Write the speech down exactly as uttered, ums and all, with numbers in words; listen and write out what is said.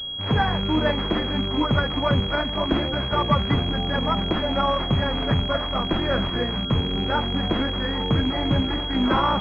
Du denkst, wir sind cool, weil du ein Fan von mir bist, aber siehst mit der Maske aus wie ein Sexfest auf Wiedersehen. Lass mich bitte, ich benehme mich wie nah.